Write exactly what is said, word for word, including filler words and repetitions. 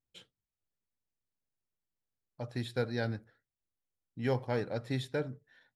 Ateistler yani, yok hayır, ateistler